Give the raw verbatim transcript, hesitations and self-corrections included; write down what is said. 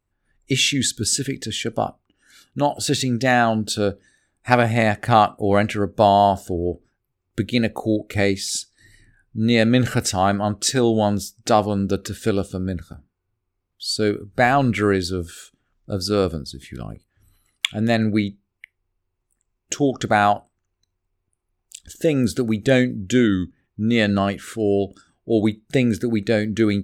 issue specific to Shabbat. Not sitting down to have a haircut or enter a bath or begin a court case near Mincha time until one's davened the tefillah for Mincha. So boundaries of observance, if you like. And then we talked about things that we don't do near nightfall, or we things that we don't do in